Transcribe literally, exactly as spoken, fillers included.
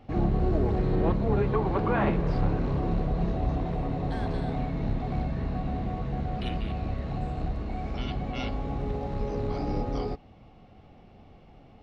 Откуда все выпрыгается?